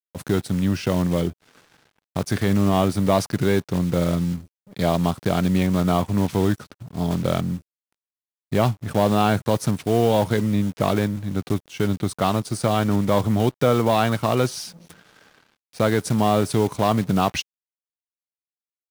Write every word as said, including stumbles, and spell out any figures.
aufgehört zum News schauen, weil hat sich eh nur alles um das gedreht und ähm, ja, macht ja einem irgendwann auch nur verrückt. Und ähm, ja, ich war dann eigentlich trotzdem froh, auch eben in Italien, in der schönen Toskana zu sein. Und auch im Hotel war eigentlich alles, sage jetzt mal so klar mit den Abständen.